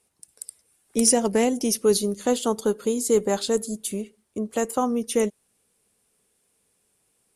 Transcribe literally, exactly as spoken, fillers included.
Izarbel dispose d'une crèche d'entreprise et héberge Aditu, une plateforme mutualisée.